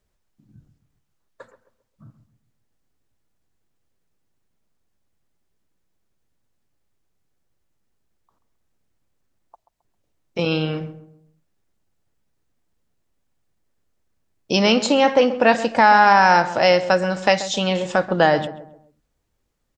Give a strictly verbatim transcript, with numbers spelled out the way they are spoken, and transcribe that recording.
Sim. E nem tinha tempo para ficar é, fazendo festinhas de faculdade.